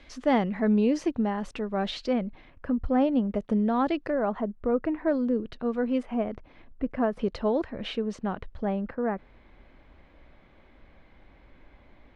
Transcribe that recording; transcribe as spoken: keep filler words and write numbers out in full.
Then her music master rushed in, complaining that the naughty girl had broken her lute over his head because he told her she was not playing correctly.